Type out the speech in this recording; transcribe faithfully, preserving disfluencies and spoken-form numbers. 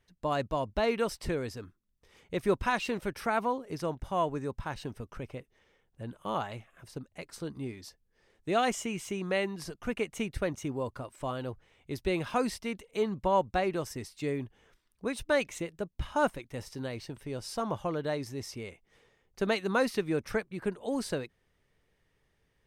by Barbados Tourism. If your passion for travel is on par with your passion for cricket, then I have some excellent news. The I C C Men's Cricket T twenty World Cup Final is being hosted in Barbados this June, which makes it the perfect destination for your summer holidays this year. To make the most of your trip, you can also